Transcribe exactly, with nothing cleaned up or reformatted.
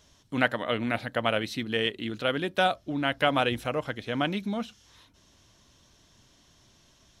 una, una cámara visible y ultravioleta, una cámara infrarroja que se llama NICMOS,